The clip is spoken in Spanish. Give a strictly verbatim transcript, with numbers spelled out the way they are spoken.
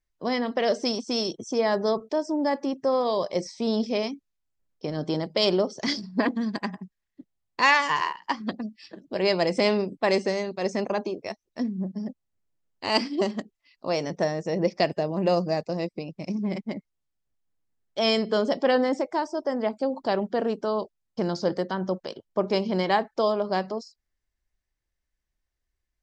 Bueno, pero si, si, si adoptas un gatito esfinge que no tiene pelos, ¡ah! Porque parecen, parecen, parecen ratitas. Bueno, entonces descartamos los gatos esfinge. Entonces, pero en ese caso tendrías que buscar un perrito que no suelte tanto pelo, porque en general todos los gatos